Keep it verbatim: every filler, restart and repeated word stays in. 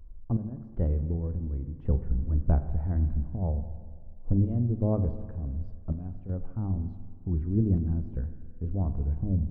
On the next day, Lord and Lady Chiltern went back to Harrington Hall. When the end of August comes, a master of hounds, who is really a master, is wanted at home.